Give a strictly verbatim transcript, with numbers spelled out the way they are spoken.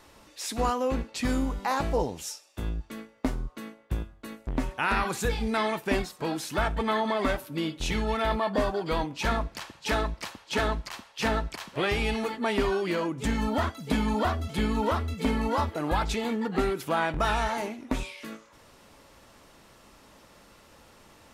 swallowed two apples. I was sitting on a fence post, slapping on my left knee, chewing on my bubble gum, chomp, chomp, chomp, chomp, playing with my yo-yo, do-wop, do-wop, do-wop, do-wop, and watching the birds fly by.